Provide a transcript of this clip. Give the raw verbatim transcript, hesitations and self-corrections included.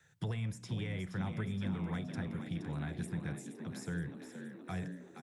blames T A for not bringing in the right type of people, and I just think that's absurd. I